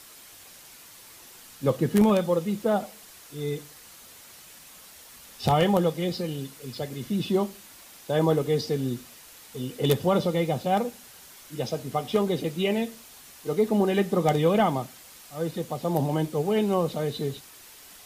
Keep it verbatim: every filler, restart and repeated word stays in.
Los que fuimos deportistas eh, sabemos lo que es el, el sacrificio, sabemos lo que es el, el, el esfuerzo que hay que hacer y la satisfacción que se tiene, pero que es como un electrocardiograma. A veces pasamos momentos buenos, a veces